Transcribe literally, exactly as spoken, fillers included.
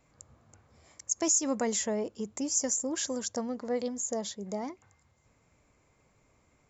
спасибо большое и ты все слушала что мы говорим с сашей да